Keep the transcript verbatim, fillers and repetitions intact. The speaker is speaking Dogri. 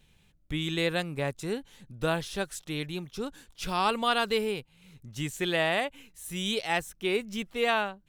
पीले रंगै च दर्शक स्टेडियम च छाल मारा दे हे जिसलै सीऐस्सके जित्तेआ।